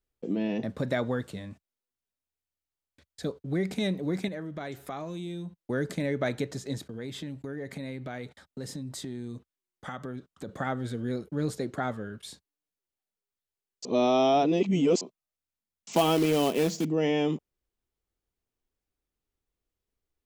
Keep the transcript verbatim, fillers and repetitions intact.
man, and put that work in. So where can where can everybody follow you? Where can everybody get this inspiration? Where can everybody listen to proper the proverbs of real real estate proverbs? Uh, maybe you find me on Instagram.